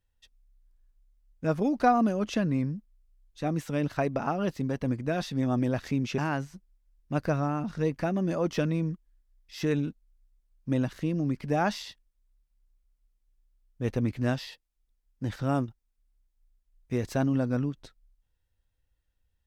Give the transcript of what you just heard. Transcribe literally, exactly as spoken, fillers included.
ועברו כמה מאות שנים, שעם ישראל חי בארץ עם בית המקדש ועם המלכים שאז, מה קרה אחרי כמה מאות שנים של מלכים ומקדש? בית המקדש נחרב, ויצאנו לגלות.